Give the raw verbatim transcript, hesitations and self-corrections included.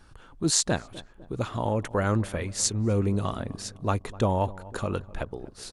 was stout, with a hard brown face and rolling eyes, like dark-coloured pebbles.